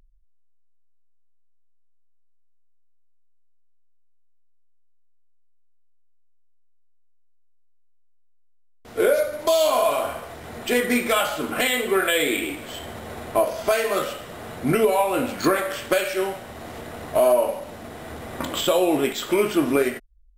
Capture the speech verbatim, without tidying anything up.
Hey boy, J B got some hand grenades, a famous New Orleans drink special, uh, sold exclusively